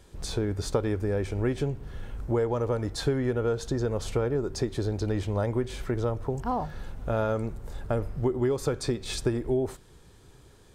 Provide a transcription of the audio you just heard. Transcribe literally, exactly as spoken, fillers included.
to the study of the Asian region. We're one of only two universities in Australia that teaches Indonesian language, for example. Oh. Um, and we, we also teach the all